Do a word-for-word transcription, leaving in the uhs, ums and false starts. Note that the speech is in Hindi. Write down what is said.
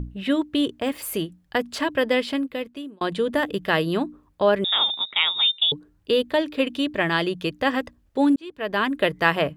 यू पी एफ़ सी अच्छा प्रदर्शन करती मौजूदा इकाइयों और एकल खिड़की प्रणाली के तहत पूँजी प्रदान करता है।